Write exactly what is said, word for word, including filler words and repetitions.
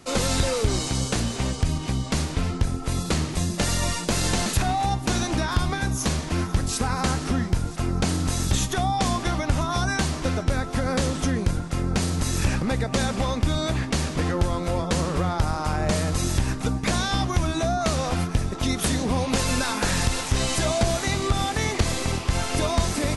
Make a bad one good, make a wrong one right. The power of love, it keeps you home at night. Don't need money, don't take